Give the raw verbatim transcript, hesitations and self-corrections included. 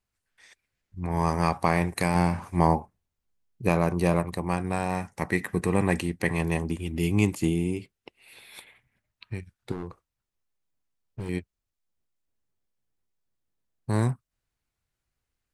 Mau ngapain kah? Mau jalan-jalan kemana? Tapi kebetulan lagi pengen yang dingin-dingin sih. Itu. Iya. Hah?